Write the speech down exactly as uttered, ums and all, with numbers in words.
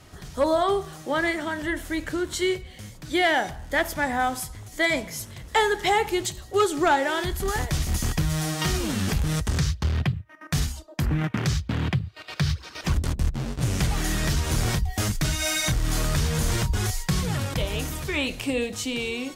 Hello? one eight hundred free coochie? Yeah, that's my house. Thanks. And the package was right on its way. Thanks, free coochie.